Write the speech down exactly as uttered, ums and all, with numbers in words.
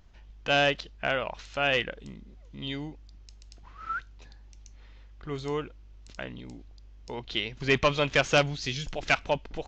Tac, alors file new, close all, file new. Ok, vous n'avez pas besoin de faire ça, vous, c'est juste pour faire propre pour